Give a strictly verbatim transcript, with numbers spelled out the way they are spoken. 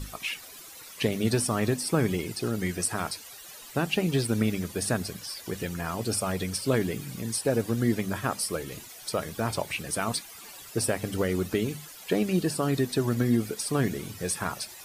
Jamie decided slowly to remove his hat. That changes the meaning of the sentence, with him now deciding slowly instead of removing the hat slowly, so that option is out. The second way would be, Jamie decided to remove slowly his hat.